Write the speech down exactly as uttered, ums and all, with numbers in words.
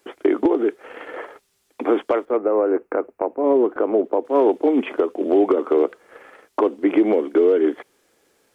девяностые годы паспорта давали как попало, кому попало. Помните, как у Булгакова кот-бегемот говорит?